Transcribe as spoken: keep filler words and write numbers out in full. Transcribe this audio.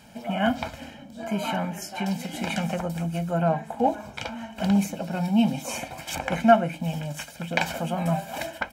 tysiąc dziewięćset sześćdziesiątego drugiego roku. Minister obrony Niemiec, tych nowych Niemiec, którzy utworzono